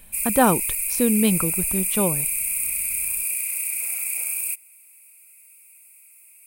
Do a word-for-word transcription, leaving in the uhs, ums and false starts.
A doubt soon mingled with their joy.